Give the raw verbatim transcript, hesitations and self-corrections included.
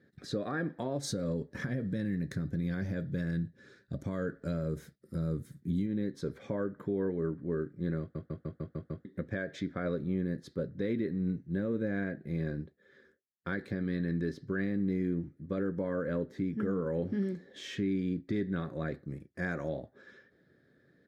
So I'm also, I have been in a company, I have been a part of of units of hardcore where, where you know, Apache pilot units, but they didn't know that. And I come in and this brand new Butterbar L T girl, mm-hmm. she did not like me at all.